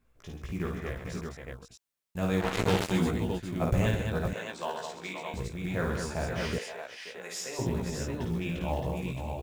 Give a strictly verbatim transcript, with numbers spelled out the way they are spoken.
to Peter Harris. Now they were able to abandon their plans to meet Harris had a ship, and they sailed with him to meet all of them.